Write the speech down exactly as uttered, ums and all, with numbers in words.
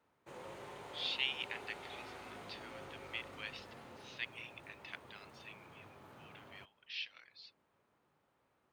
She and a cousin toured the Midwest singing and tap dancing in vaudeville shows.